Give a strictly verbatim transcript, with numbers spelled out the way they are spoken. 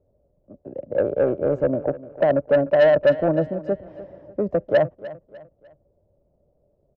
ei, ei, ei se niin kuin käynyt kenenkään järkeen, kunnes nyt sitten yhtäkkiä